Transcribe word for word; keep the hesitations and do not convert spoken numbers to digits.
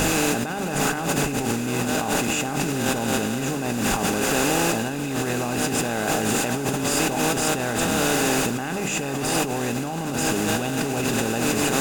About eleven thousand people were muted after he shouted his dog's unusual name in public, and only realized his error as everybody stopped to stare at him. The man who shared his story anonymously went away to the lecture